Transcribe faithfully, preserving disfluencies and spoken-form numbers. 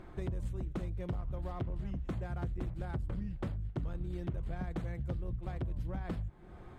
Stay to sleep thinking about the robbery that I did last week. Money in the bag, banker look like a drag.